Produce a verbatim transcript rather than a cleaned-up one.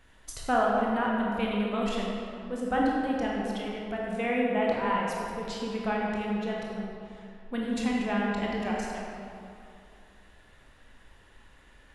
To Fellow had not been feigning emotion was abundantly demonstrated by the very red eyes with which he regarded the young gentleman when he turned round and addressed him.